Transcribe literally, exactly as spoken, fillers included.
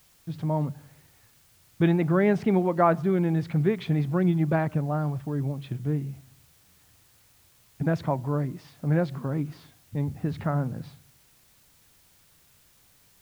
Just a moment. But in the grand scheme of what God's doing in His conviction, He's bringing you back in line with where He wants you to be. And that's called grace. I mean, that's grace in His kindness.